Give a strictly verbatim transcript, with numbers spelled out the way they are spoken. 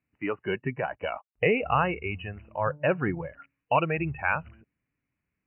Feels good to Geico. A I agents are everywhere, automating tasks